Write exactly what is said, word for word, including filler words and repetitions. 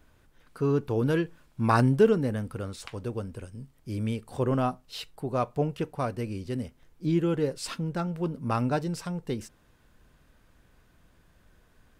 그 돈을 만들어내는 그런 소득원들은 이미 코로나 십구가 본격화되기 이전에 일월에 상당 부분 망가진 상태에 있습니다.